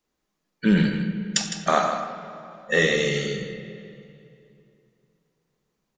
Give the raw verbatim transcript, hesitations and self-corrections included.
嗯，啊，诶，